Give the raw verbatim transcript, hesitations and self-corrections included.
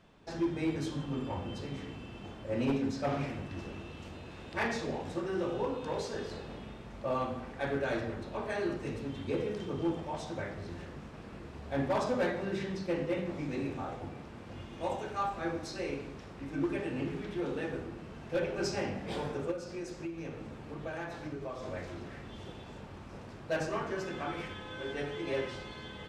has to be paid a suitable compensation, an agent's commission, and so on. So there's a whole process, um, advertisements, all kinds of things which get into the whole cost of acquisition. And cost of acquisitions can tend to be very high. Off the cuff, I would say, if you look at an individual level, thirty percent of the first year's premium would perhaps be the cost of acquisition. That's not just the commission, but everything else.